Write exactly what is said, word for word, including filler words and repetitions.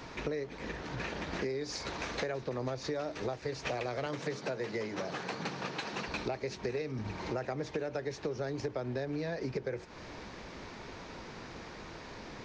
Plec és, per autonomàcia, la festa, la gran festa de Lleida. La que esperem, la que hem esperat aquests anys de pandèmia i que per